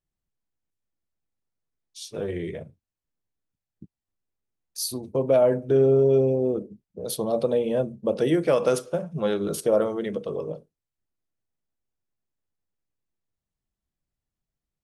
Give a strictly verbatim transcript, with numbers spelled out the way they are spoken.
सही है। Super bad सुना तो नहीं है, बताइए क्या होता है इस पे, मुझे इसके बारे में भी नहीं पता था।